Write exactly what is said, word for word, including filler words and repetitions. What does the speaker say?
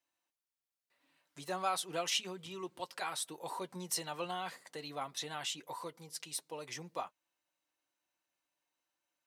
Vítám vás u dalšího dílu podcastu Ochotníci na vlnách, který vám přináší ochotnický spolek Žumpa.